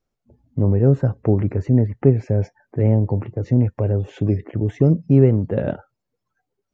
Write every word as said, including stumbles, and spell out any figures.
Numerosas publicaciones dispersas traían complicaciones para su distribución y venta.